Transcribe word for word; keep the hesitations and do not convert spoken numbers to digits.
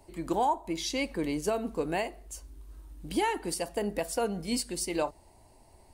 Le plus grand péché que les hommes commettent, bien que certaines personnes disent que c'est leur